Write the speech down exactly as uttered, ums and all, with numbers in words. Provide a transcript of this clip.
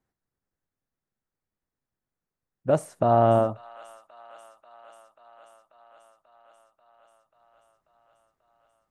بس ف